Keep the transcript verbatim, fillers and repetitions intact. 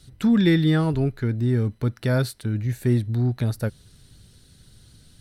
tous les liens donc des podcasts, du Facebook, Instagram.